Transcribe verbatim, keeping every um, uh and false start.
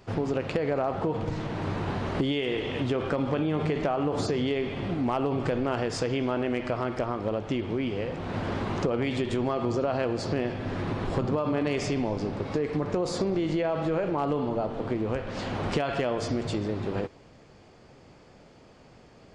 महफूज रखे। अगर आपको ये जो कंपनियों के ताल्लुक़ से ये मालूम करना है सही माने में कहाँ कहाँ गलती हुई है, तो अभी जो जुमा गुज़रा है उसमें खुतबा मैंने इसी मौजू पर, तो एक मरतबा सुन लीजिए आप, जो है मालूम होगा आपको कि जो है क्या क्या उसमें चीज़ें जो है